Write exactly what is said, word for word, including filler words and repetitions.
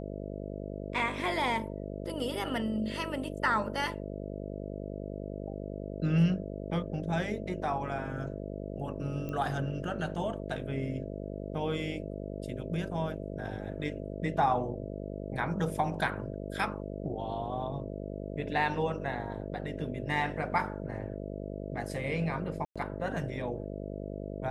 À hay là tôi nghĩ là mình hay mình đi tàu ta. Ừ, tôi cũng thấy đi tàu là một loại hình rất là tốt, tại vì tôi chỉ được biết thôi là đi đi tàu ngắm được phong cảnh khắp của Việt Nam luôn, là bạn đi từ miền Nam ra Bắc là bạn sẽ ngắm được phong cảnh rất là nhiều.